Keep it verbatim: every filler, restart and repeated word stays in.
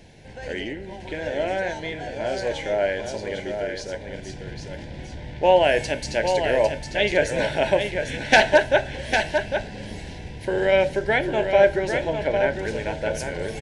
Are you gonna? Uh, I mean, I might as well try. It's only gonna be thirty seconds. While I attempt to text a girl. Now you guys know. For uh, for grinding on five girls at homecoming, I'm really not that smooth.